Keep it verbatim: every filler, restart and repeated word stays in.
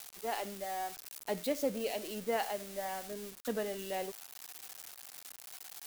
الإيذاء الجسدي، الإيذاء من قبل